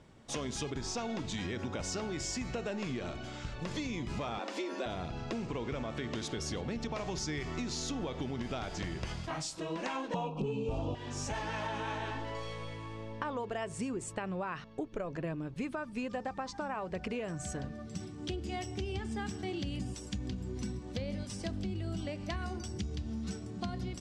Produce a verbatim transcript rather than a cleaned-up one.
Sobre saúde, educação e cidadania. Viva a Vida! Um programa feito especialmente para você e sua comunidade. Pastoral da Criança. Alô Brasil, está no ar o programa Viva a Vida da Pastoral da Criança. Quem quer criança feliz, ver o seu filho legal,